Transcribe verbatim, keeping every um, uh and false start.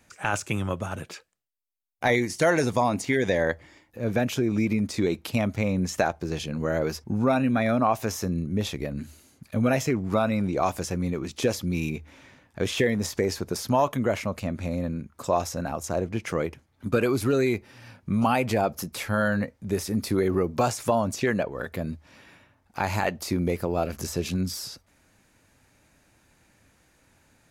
asking him about it? I started as a volunteer there, eventually leading to a campaign staff position where I was running my own office in Michigan. And when I say running the office, I mean it was just me. I was sharing the space with a small congressional campaign in Clawson outside of Detroit. But it was really my job to turn this into a robust volunteer network. And I had to make a lot of decisions.